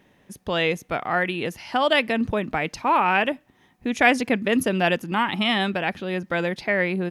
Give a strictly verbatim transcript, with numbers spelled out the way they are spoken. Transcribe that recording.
place, but Artie is held at gunpoint by Todd, who tries to convince him that it's not him, but actually his brother Terry, who